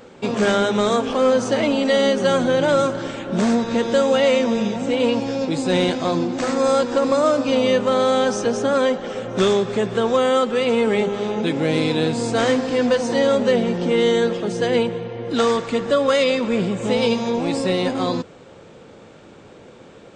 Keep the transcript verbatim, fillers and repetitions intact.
Imam Hussein Zahra, look at the way we think. We say, Allah, come on, give us a sign. Look at the world we're in. The greatest sign came, but still they kill Hussein. Look at the way we think. We say, Allah.